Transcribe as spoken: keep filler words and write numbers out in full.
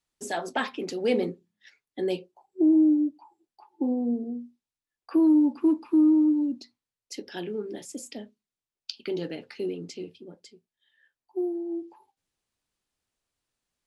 themselves back into women, and they coo, coo, coo, coo, cooed to Kaloum, their sister. You can do a bit of cooing too if you want to. Coo, coo.